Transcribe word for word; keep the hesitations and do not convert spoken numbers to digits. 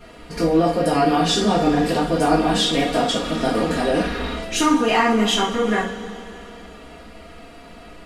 Lakodalmas, vagamente lakodalmas népdalcsoportadók elő. Sonkói Ágnes a program.